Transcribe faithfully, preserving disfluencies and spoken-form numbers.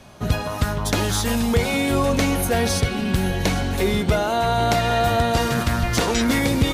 只是没有你在身边陪伴。终于你